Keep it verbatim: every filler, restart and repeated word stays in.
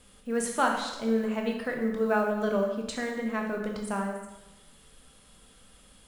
He was flushed, and when the heavy curtain blew out a little, he turned and half opened his eyes.